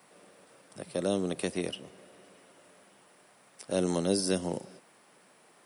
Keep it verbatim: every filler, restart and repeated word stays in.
ده كلام ابن كثير. المنزه